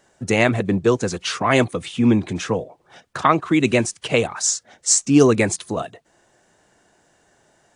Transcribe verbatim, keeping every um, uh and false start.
The dam had been built as a triumph of human control. Concrete against chaos, steel against flood.